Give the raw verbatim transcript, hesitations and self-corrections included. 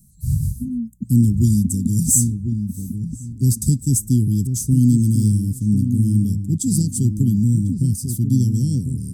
In the weeds, I guess. In the weeds, I guess. Let's take this theory of training an A I from the ground up, which is actually a pretty normal process. We do that with all our A I.